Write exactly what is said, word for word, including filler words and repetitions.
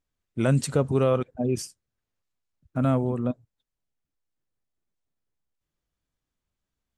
Lunch का पूरा organise, है ना वो लंच।